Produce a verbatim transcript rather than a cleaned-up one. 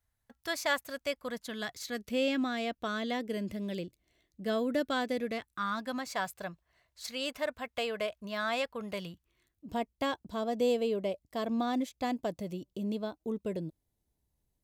തത്വശാസ്ത്രത്തെക്കുറിച്ചുള്ള ശ്രദ്ധേയമായ പാല ഗ്രന്ഥങ്ങളിൽ ഗൗഡപാദരുടെ ആഗമശാസ്ത്രം, ശ്രീധർ ഭട്ടയുടെ ന്യായകുണ്ഡലി, ഭട്ട ഭവദേവയുടെ കർമാനുഷ്ഠാൻ പദ്ധതി എന്നിവ ഉൾപ്പെടുന്നു.